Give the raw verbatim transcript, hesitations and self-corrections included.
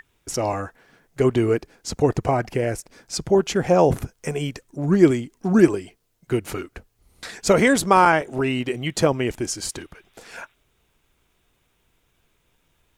are. Go do it. Support the podcast. Support your health and eat really, really good food. So here's my read, and you tell me if this is stupid.